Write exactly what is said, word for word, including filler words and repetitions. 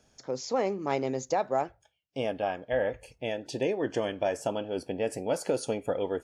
Coast Swing. My name is Deborah. And I'm Eric. And today we're joined by someone who has been dancing West Coast Swing for over